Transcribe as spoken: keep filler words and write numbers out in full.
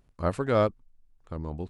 I forgot, I mumbled.